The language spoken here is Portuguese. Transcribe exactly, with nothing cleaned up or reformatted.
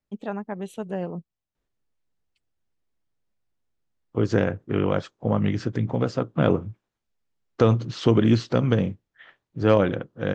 entrar na cabeça dela. Pois é, eu acho que como amiga você tem que conversar com ela, tanto sobre isso também. Dizer, olha,